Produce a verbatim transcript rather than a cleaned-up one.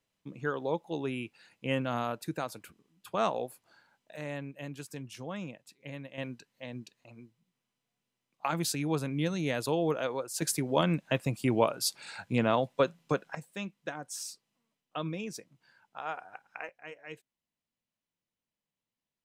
here locally in uh, two thousand twelve, and and just enjoying it, and and and and obviously he wasn't nearly as old. At sixty-one, I think he was, you know, but but I think that's amazing. Uh, I I. I